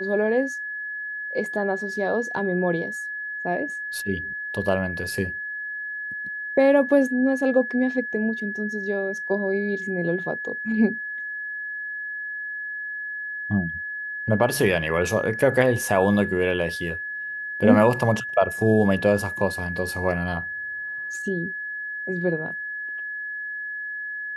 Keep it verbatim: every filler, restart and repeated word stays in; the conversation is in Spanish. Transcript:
olores están asociados a memorias, ¿sabes? Sí, totalmente, sí. Pero pues no es algo que me afecte mucho, entonces yo escojo vivir sin el olfato. Mm. Me parece bien, igual. Yo creo que es el segundo que hubiera elegido. Pero me Mm, gusta mucho el perfume y todas esas cosas, entonces, bueno, nada. Sí, es verdad.